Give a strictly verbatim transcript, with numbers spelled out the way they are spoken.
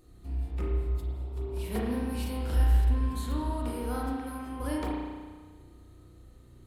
Ich wende mich den Kräften zu, die Wandlung bringt.